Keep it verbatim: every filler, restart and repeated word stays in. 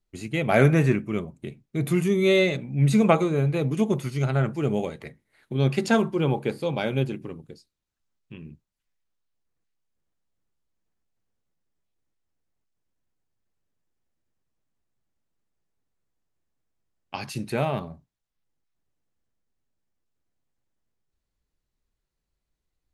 음식에 마요네즈를 뿌려 먹기. 둘 중에 음식은 바뀌어도 되는데 무조건 둘 중에 하나는 뿌려 먹어야 돼. 그럼 너 케찹을 뿌려 먹겠어? 마요네즈를 뿌려 먹겠어? 음. 아, 진짜?